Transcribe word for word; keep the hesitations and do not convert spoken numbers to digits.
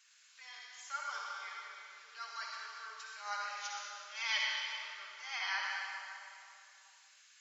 And some of you who don't like to refer to God as your daddy or your dad,